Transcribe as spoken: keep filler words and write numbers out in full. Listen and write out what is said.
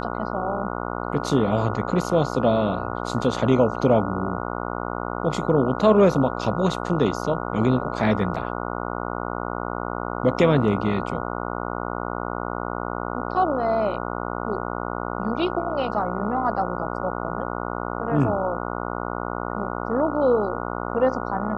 답답해서. 그치. 아, 근데 크리스마스라 진짜 자리가 없더라고. 혹시 그럼 오타루에서 막 가보고 싶은 데 있어? 여기는 꼭 가야 된다. 몇 개만 얘기해줘. 오타루에 그 유리공예가 유명하다고 나 들었거든? 그래서 응. 그 블로그 글에서 봤는데